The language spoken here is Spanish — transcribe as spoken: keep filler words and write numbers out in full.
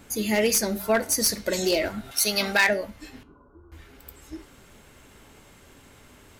Si Harrison Ford se sorprendieron, sin embargo.